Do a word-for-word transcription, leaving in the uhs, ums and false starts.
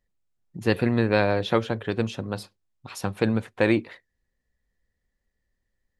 زي فيلم ذا شاوشانك ريديمشن مثلا، احسن فيلم في التاريخ.